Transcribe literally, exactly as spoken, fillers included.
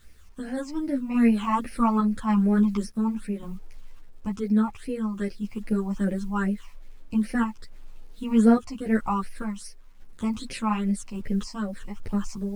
The husband of Mary had for a long time wanted his own freedom, but did not feel that he could go without his wife. In fact, he resolved to get her off first, then to try and escape himself, if possible.